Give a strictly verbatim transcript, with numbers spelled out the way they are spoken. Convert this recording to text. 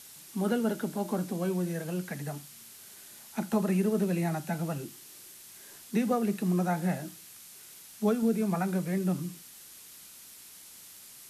முதல்வருக்கு போக்குவரத்து ஓய்வூதியர்கள் கடிதம். அக்டோபர் இருபது வெளியான தகவல். தீபாவளிக்கு முன்னதாக ஓய்வூதியம் வழங்க வேண்டும்